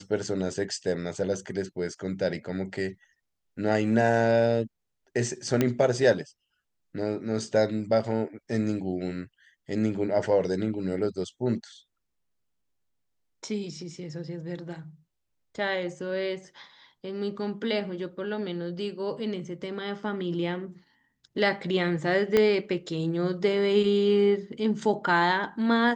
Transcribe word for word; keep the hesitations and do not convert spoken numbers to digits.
personas externas a las que les puedes contar y como que no hay nada, es- son imparciales, no, no están bajo en ningún, en ningún, a favor de ninguno de los dos puntos. Sí, sí, sí, eso sí es verdad. O sea, eso es, es muy complejo. Yo por lo menos digo, en ese tema de familia, la crianza desde pequeños debe ir enfocada más